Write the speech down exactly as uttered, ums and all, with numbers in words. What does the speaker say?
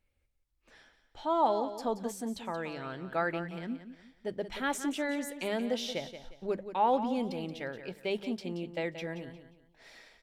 Paul told the centurion guarding him that the passengers and the ship would all be in danger if they continued their journey.